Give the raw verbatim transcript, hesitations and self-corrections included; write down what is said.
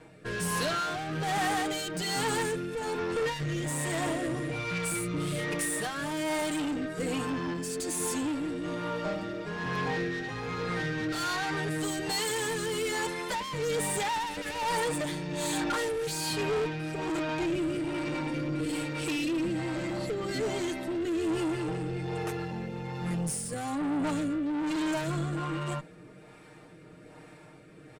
So many different places, exciting things to see, unfamiliar faces. I wish you could be here with me when someone you love